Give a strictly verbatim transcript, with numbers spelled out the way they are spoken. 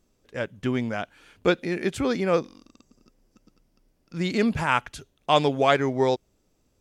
at doing that. But it's really, you know, the impact on the wider world.